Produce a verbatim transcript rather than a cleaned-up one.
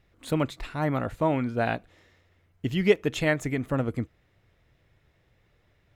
so much time on our phones that if you get the chance to get in front of a computer,